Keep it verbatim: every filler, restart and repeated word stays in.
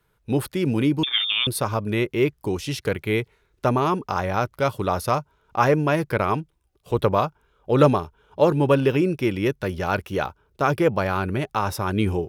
मुफ्ती मुनीबुर साहब ने एक कोशिश करके तमाम आयात का खुलासा अइम्मा-ए-कराम, खुतबा, उलमा और मुबल्लिगीन के लिए तैयार किया ताकि बयान में आसानी हो।